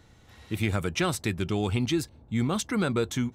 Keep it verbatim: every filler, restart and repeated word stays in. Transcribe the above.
If you have adjusted the door hinges, you must remember to